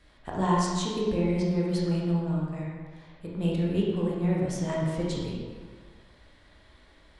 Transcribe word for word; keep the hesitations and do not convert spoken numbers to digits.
At last she could bear his nervous way no longer. It made her equally nervous and fidgety.